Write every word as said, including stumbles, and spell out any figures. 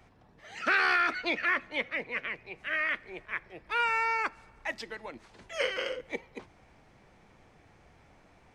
That's a good one.